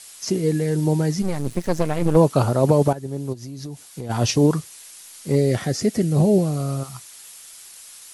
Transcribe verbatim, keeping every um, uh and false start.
المميزين يعني في كذا لعيب اللي هو كهربا وبعد منه زيزو، عاشور. حسيت ان هو